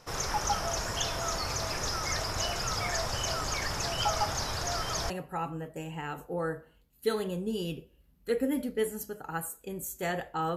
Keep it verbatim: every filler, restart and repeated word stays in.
A problem that they have or filling a need, they're going to do business with us instead of